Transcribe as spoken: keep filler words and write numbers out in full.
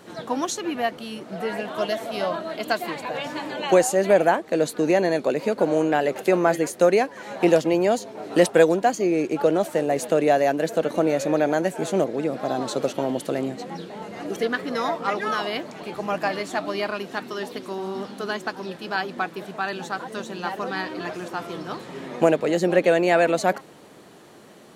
¿Cómo se vive aquí desde el colegio estas fiestas? Pues es verdad que lo estudian en el colegio como una lección más de historia y los niños les preguntas y, y conocen la historia de Andrés Torrejón y de Simón Hernández y es un orgullo para nosotros como mostoleños. ¿Usted imaginó alguna vez que como alcaldesa podía realizar todo este, toda esta comitiva y participar en los actos en la forma en la que lo está haciendo? Bueno, pues yo siempre que venía a ver los actos